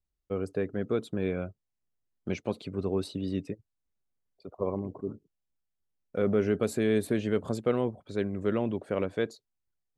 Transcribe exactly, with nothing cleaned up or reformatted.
euh, rester avec mes potes, mais, euh, mais je pense qu'il faudra aussi visiter. Ça sera vraiment cool. Euh, bah, je vais passer, c'est- j'y vais principalement pour passer le nouvel an, donc faire la fête.